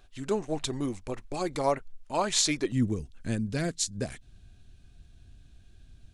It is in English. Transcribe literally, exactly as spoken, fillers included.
You don't want to move, but by God, I see that you will, and that's that.